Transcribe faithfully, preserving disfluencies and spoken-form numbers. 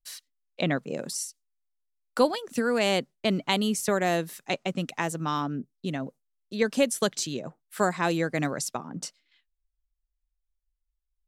interviews. Going through it in any sort of, I, I think as a mom, you know, your kids look to you for how you're going to respond.